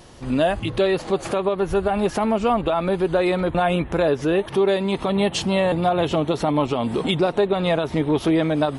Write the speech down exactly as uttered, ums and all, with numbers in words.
I to jest podstawowe zadanie samorządu, a my wydajemy na imprezy, które niekoniecznie należą do samorządu. I dlatego nieraz nie głosujemy nad